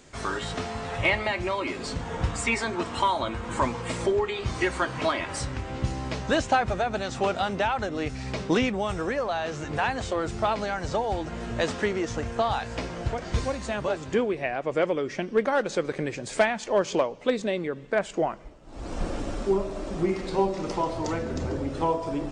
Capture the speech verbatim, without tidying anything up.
and magnolias, seasoned with pollen from forty different plants. This type of evidence would undoubtedly lead one to realize that dinosaurs probably aren't as old as previously thought. What, what examples but, do we have of evolution, regardless of the conditions, fast or slow? Please name your best one. Well, we talk to the fossil record, right? We talk to the